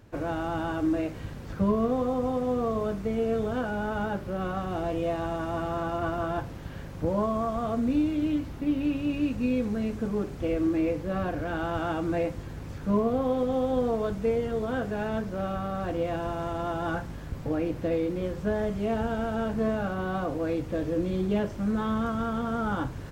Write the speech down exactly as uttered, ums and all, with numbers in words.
Рами сходила заря, поміж стрігими крутими горами сходила заря. Ой, то й не заряга, ой, то ж не ясна,